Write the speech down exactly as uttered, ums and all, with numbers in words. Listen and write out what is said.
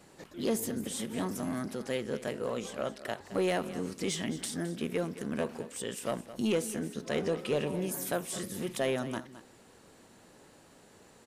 Jestem przywiązana tutaj do tego ośrodka, bo ja w dwa tysiące dziewiątym roku przyszłam i jestem tutaj do kierownictwa przyzwyczajona.